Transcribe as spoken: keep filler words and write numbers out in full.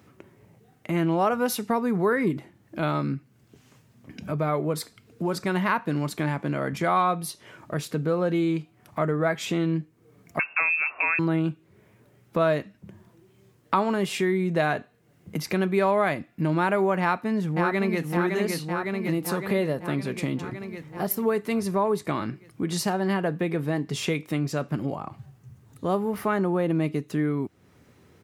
And a lot of us are probably worried um, about what's what's going to happen, what's going to happen to our jobs, our stability, our direction, our family. But I want to assure you that it's going to be all right. No matter what happens, we're going to get through this, we're gonna get, and it's okay that things are changing. That's the way things have always gone. We just haven't had a big event to shake things up in a while. Love will find a way to make it through